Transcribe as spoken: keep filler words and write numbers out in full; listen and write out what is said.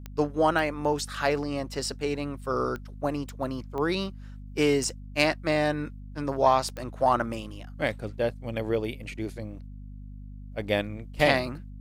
The one I'm most highly anticipating for twenty twenty-three is Ant-Man and the Wasp and Quantumania. Right, because that's when they're really introducing, again, Kang. Kang.